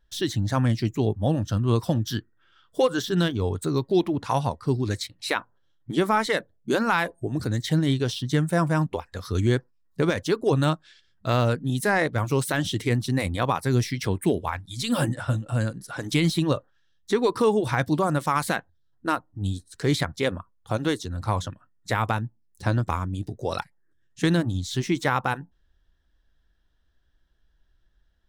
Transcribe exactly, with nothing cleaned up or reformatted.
事情上面去做某种程度的控制，或者是呢有这个过度讨好客户的倾向，你就发现原来我们可能签了一个时间非常非常短的合约，对不对？结果呢呃，你在比方说三十天之内你要把这个需求做完，已经很很很很艰辛了，结果客户还不断的发散，那你可以想见嘛，团队只能靠什么？加班才能把它弥补过来。所以呢，你持续加班，